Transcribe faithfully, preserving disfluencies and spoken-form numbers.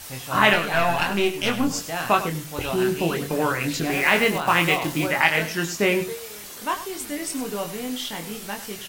I don't know. I mean, it was fucking painfully boring to me. I didn't find it to be that interesting.